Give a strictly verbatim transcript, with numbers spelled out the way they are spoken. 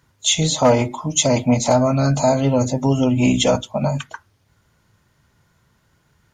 چیزهای کوچک میتوانند تغییرات بزرگی ایجاد کنند.